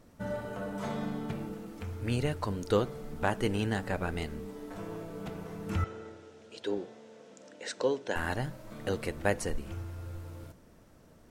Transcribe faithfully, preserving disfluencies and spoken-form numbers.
Mira com tot va tenint acabament. I tu, escolta ara el que et vaig a dir.